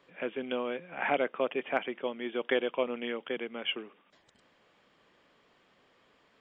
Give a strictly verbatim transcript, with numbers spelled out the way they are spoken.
از این نوع حرکات تحریک‌آمیز و غیر قانونی و غیر مشروع.